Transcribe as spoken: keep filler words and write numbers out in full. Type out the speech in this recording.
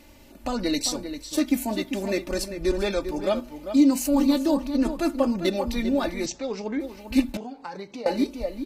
parle d'élections. Ceux qui font des tournées, dérouler leur programme, ils ne font rien d'autre. Ils ne peuvent pas nous démontrer, nous, à l'U S P aujourd'hui, qu'ils pourront arrêter Ali